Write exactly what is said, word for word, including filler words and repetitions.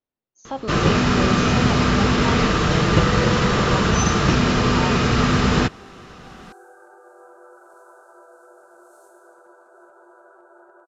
Suddenly,